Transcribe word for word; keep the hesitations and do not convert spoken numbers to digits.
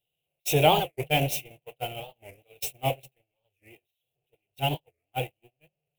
serà una potència important en el món de les noves tecnologies utilitzant programari lliure